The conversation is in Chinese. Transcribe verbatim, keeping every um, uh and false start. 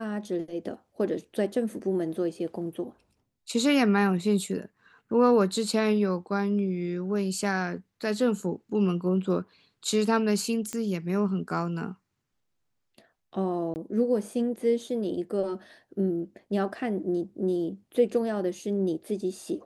啊之类的，或者在政府部门做一些工作。其实也蛮有兴趣的。不过我之前有关于问一下，在政府部门工作，其实他们的薪资也没有很高呢。哦，如果薪资是你一个，嗯，你要看你你最重要的是你自己喜